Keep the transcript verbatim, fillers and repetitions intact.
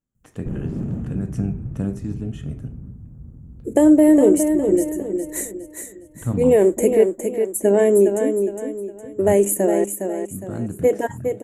Tekrar izledim. Tenet'in, Tenet'i izlemiş miydin? Ben beğenmemiştim Tenet'i. Tamam. Bilmiyorum tekrar tekrar sever miydin? Belki sever sever. Ben de pek Ben, ben,